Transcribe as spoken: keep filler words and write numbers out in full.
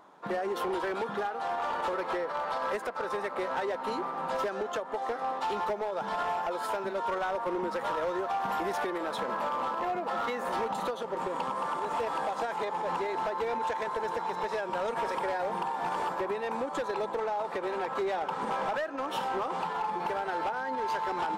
Que hay es un mensaje muy claro sobre que esta presencia que hay aquí, sea mucha o poca, incomoda a los que están del otro lado con un mensaje de odio y discriminación. Y bueno, aquí es muy chistoso porque en este pasaje llega mucha gente en esta especie de andador que se ha creado, que vienen muchos del otro lado, que vienen aquí a, a vernos, ¿no? Y que van al baño y sacan banderas.